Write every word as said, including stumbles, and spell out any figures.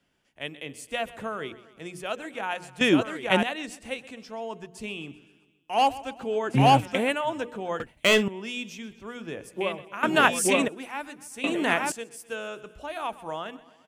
and, and Steph Curry and these other guys do, other guys, and that is take control of the team off the court, yeah. off and on the court, and lead you through this. Well, and I'm not well, seeing well, it. We haven't seen that since the, the playoff run.